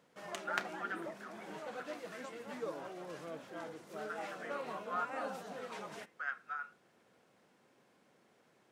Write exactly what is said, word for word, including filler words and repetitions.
แบบนั้น